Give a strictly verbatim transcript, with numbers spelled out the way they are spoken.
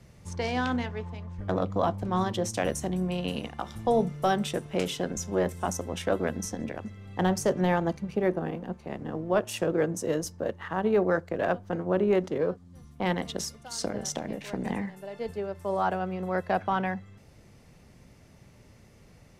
Stay on everything. Our local ophthalmologist started sending me a whole bunch of patients with possible Sjogren's syndrome. And I'm sitting there on the computer going, okay, I know what Sjogren's is, but how do you work it up and what do you do? And it just sort of started from there. But I did do a full autoimmune workup on her.